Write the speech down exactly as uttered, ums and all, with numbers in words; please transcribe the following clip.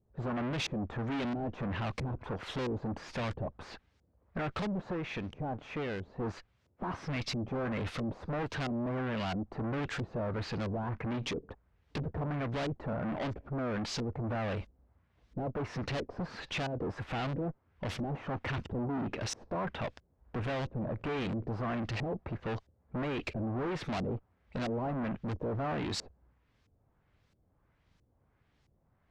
is on a mission to reimagine how capital flows into startups. In our conversation, Chad shares his fascinating journey from small-town Maryland to military service in Iraq and Egypt to becoming a writer and entrepreneur in Silicon Valley. Now based in Texas, Chad is the founder of National Capital League, a startup developing a game designed to help people make and raise money in alignment with their values.